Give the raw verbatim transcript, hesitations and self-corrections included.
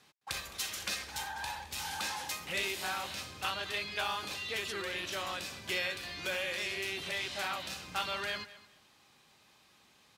Hey pal, I'm a ding dong, get your ridge on, get laid. Hey pal, I'm a rim.